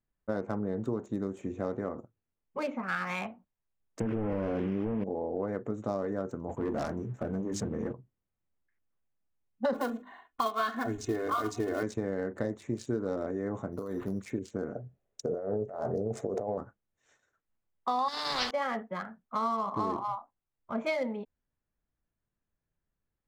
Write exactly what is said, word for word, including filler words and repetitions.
哎，他们连座机都取消掉了。为啥哎？这个你问我，我也不知道要怎么回答你，反正就是没有。好吧。而且而且而且该去世的也有很多已经去世了，只能打灵符通了。哦，这样子啊。哦哦哦，我现在明。